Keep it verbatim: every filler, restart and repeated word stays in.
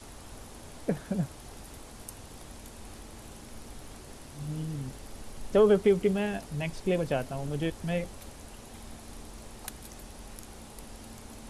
हम्म, चलो fifty fifty में next के लिए बचाता हूँ मुझे इसमें।